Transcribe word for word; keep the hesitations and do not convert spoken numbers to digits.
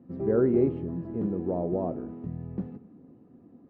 variations in the raw water.